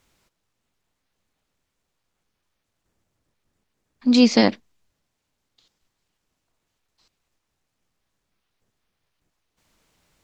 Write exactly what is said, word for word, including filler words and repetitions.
जी sir.